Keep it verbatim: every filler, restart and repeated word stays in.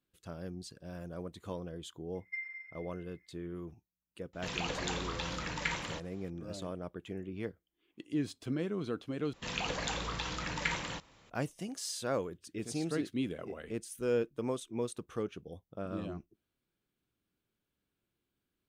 times, and I went to culinary school. I wanted to get back into uh, canning, and right. I saw an opportunity here. Is tomatoes or tomatoes? I think so. It it, it seems strikes it, me that way. It's the the most most approachable. Um, yeah.